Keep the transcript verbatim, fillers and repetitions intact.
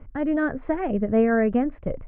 I do not say that they are against it.